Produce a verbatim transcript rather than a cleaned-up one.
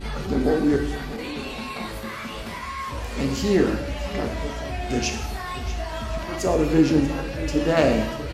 the more weird. And here, God, vision. He puts out a vision today.